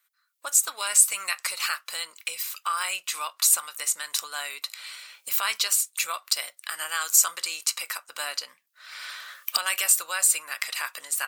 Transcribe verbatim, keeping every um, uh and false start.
What's the worst thing that could happen if I dropped some of this mental load? If I just dropped it and allowed somebody to pick up the burden? Well, I guess the worst thing that could happen is that